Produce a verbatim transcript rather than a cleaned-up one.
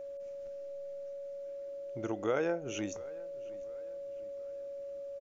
другая жизнь